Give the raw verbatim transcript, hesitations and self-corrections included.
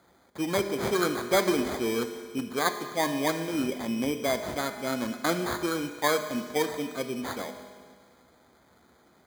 To make assurance doubly sure, he dropped upon one knee and made that shotgun an unstirring part and portion of himself.